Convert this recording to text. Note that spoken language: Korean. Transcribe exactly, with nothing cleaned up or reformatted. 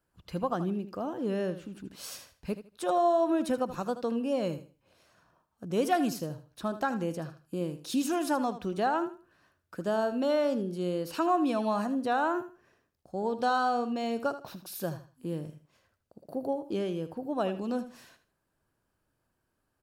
대박 아닙니까? 예, 좀, 좀 백 점을 제가 받았던 게 네 장이 있어요. 전 딱 네 장. 예, 기술산업 두 장, 그 다음에 이제 상업영어 한 장, 그 다음에가 국사. 예, 그거, 예, 예, 그거 말고는